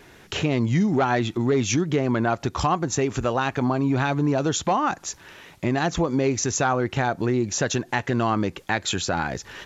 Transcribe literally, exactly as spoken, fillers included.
can you rise, raise your game enough to compensate for the lack of money you have in the other spots? And that's what makes the salary cap league such an economic exercise.